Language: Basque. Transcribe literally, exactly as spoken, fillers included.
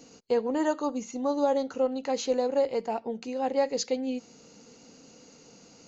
Eguneroko bizimoduaren kronika xelebre eta hunkigarriak eskaini ditu.